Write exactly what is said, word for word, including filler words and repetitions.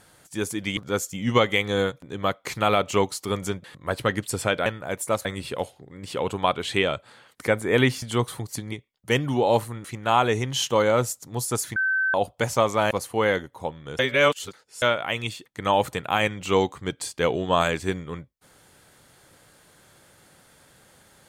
Das Idee, dass die Übergänge immer Knaller-Jokes drin sind. Manchmal gibt es das halt einen als das eigentlich auch nicht automatisch her. Ganz ehrlich, die Jokes funktionieren. Wenn du auf ein Finale hinsteuerst, muss das Finale auch besser sein, was vorher gekommen ist. Das ist ja eigentlich genau auf den einen Joke mit der Oma halt hin und